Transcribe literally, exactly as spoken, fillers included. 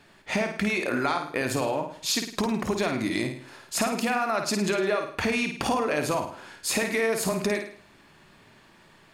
해피락에서 식품 포장기, 상쾌한 아침 전략 페이펄에서 세계 선택